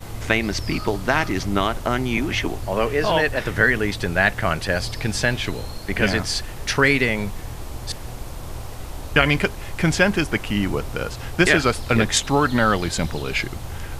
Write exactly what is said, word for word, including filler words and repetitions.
famous people, that is not unusual. Although isn't oh. it, at the very least in that contest, consensual? Because yeah. it's trading... Yeah, I mean, co consent is the key with this. This yeah. is a, an yeah. extraordinarily simple issue.